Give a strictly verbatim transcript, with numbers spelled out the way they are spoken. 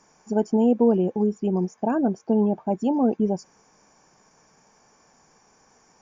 оказывать наиболее уязвимым странам столь необходимую и заслуженную